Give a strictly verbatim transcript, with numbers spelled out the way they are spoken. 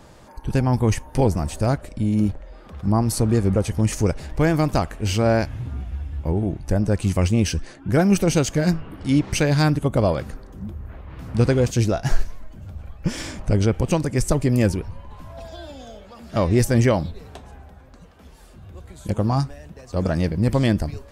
Tutaj mam kogoś poznać, tak? I mam sobie wybrać jakąś furę. Powiem wam tak, że... O, ten to jakiś ważniejszy. Gram już troszeczkę i przejechałem tylko kawałek. Do tego jeszcze źle. Także początek jest całkiem niezły. O, jest ten ziom. Jak on ma? Dobra, nie wiem, nie pamiętam.